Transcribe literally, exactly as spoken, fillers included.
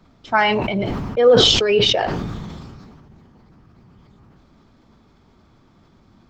trying an illustration.